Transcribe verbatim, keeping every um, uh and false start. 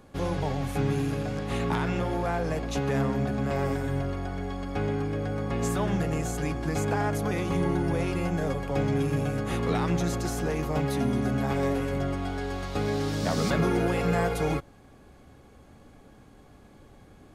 For me, I know I let you down tonight. So many sleepless nights where you were waiting up on me. Well, I'm just a slave unto the night. Now remember when I told you